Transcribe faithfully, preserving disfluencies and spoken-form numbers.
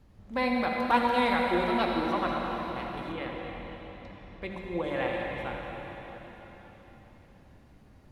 แม่งแบบตั้งแง่กับกูตั้งแต่กูเข้ามาทำแบบไอ้เหี้ยเป็นคุยอะไรสัส